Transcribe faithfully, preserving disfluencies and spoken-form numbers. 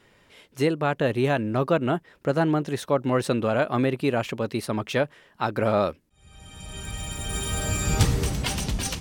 जेलबाट रिहा नगर्न प्रधानमन्त्री स्कट मोरिसनद्वारा अमेरिकी राष्ट्रपति समक्ष आग्रह।